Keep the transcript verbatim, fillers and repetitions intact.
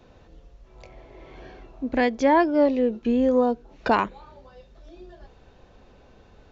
бродяга любила ка